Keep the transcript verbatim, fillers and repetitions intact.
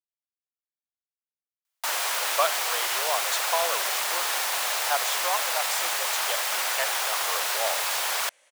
The button radio on this collar was working and had a strong enough signal to get through any number of walls.